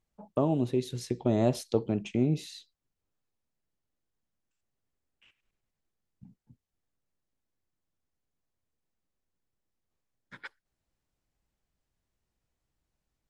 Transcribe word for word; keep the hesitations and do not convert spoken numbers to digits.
Então, não sei se você conhece Tocantins.